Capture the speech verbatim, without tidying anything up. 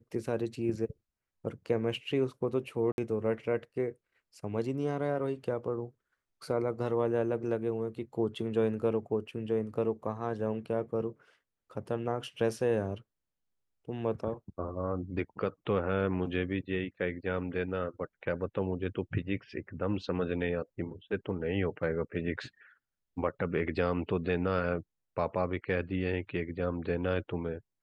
इतनी सारी चीज है। और केमिस्ट्री उसको तो छोड़ ही दो, रट रट के समझ ही नहीं आ रहा यार वही क्या पढूं। साला घर वाले अलग लगे हुए हैं कि कोचिंग ज्वाइन करो, कोचिंग ज्वाइन करो, कहाँ जाऊं क्या करूं। खतरनाक स्ट्रेस है यार। तुम बताओ। हाँ, दिक्कत तो है। मुझे भी जेई का एग्जाम देना है, बट क्या बताऊँ, मुझे तो फिजिक्स एकदम समझ नहीं आती। मुझसे तो नहीं हो पाएगा फिजिक्स। बट अब एग्जाम तो देना है। पापा भी कह दिए हैं कि एग्जाम देना है तुम्हें।